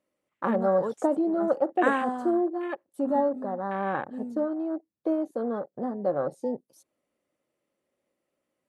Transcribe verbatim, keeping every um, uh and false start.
あの、なんか落ちて光のます。やっぱり波ああ、長が違うかうんら、波うん。うん。長によってそのなんだろう、しんし